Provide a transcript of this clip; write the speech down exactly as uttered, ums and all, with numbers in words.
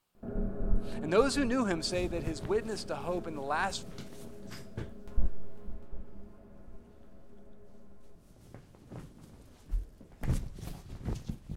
And those who knew him say that his witness to hope in the last